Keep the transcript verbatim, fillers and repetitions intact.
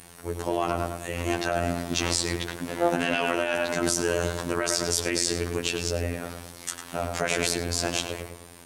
We pull on the anti-G suit, and then over that comes the, the rest of the spacesuit, which is a uh, pressure suit essentially.